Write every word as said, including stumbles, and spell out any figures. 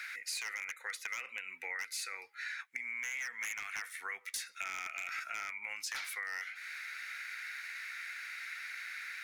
serve on the course development board, so we may or may not have roped uh, uh, Monse in for